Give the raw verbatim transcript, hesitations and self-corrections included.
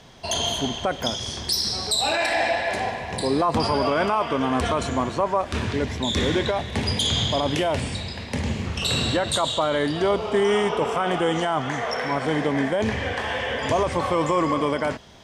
Φουρτάκας. Το λάθος από το ένα, τον Αναστάση Μαρσάβα, κλέψιμο από το έντεκα. Παραδιάς για Καπαρελιώτη, το χάνει το εννιά, μαζεύει το μηδέν. Μπάλα στο Θεοδόρου με το δεκατρία.